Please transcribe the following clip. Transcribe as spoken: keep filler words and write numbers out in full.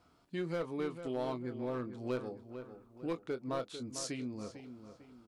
You have lived long and learned little, looked at much and seen little.